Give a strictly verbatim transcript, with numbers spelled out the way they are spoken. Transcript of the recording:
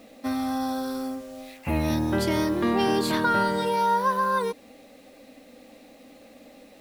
人间一场烟